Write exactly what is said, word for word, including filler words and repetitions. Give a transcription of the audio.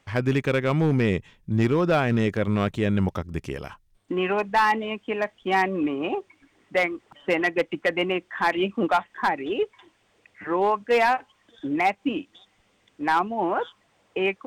පැහැදිලි කරගමු මේ නිරෝධායනය කරනවා කියන්නේ මොකක්ද කියලා. නිරෝධායනය කියලා කියන්නේ දැන් සෙනග ටික දෙනෙක් හරි හුඟක් හරි රෝගයක් නැති නමුත් ඒක